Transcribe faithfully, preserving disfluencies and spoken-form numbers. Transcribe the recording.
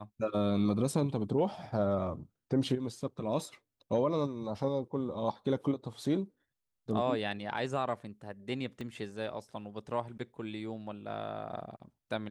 آه، المدرسة أنت بتروح آه، تمشي يوم السبت العصر. أولا عشان كل أحكي لك كل التفاصيل. أنت اه، بتروح. يعني عايز اعرف انت الدنيا بتمشي ازاي اصلا، وبتروح البيت كل يوم ولا بتعمل